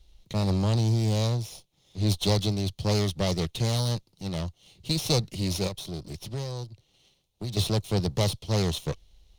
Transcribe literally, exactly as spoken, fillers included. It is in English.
kind of money he has. He's judging these players by their talent, you know. He said he's absolutely thrilled. We just look for the best players for